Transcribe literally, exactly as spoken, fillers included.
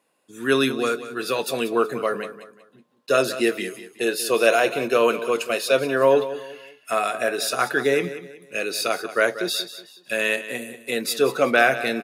really what results only work environment does give you is so that I can go and coach my seven-year-old uh, at his soccer game, at his soccer practice, and, and still come back and